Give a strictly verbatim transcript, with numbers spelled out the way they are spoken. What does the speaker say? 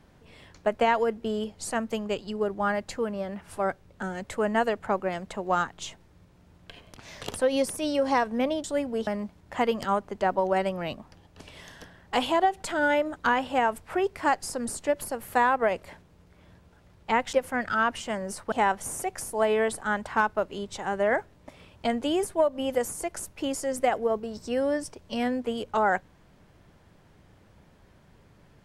But that would be something that you would want to tune in for uh, to another program to watch. So you see you have many weeks when cutting out the double wedding ring. Ahead of time, I have pre-cut some strips of fabric. Actually, different options. We have six layers on top of each other, and these will be the six pieces that will be used in the arc.